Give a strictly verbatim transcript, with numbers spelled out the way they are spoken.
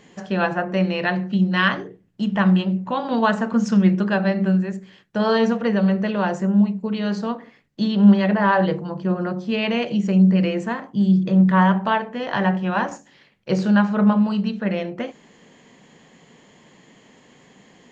que vas a tener al final y también cómo vas a consumir tu café. Entonces, todo eso precisamente lo hace muy curioso y muy agradable, como que uno quiere y se interesa y en cada parte a la que vas es una forma muy diferente